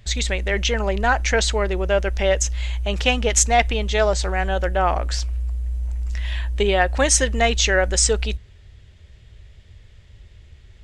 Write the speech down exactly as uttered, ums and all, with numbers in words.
excuse me, they're generally not trustworthy with other pets and can get snappy and jealous around other dogs. The uh, coincident nature of the silky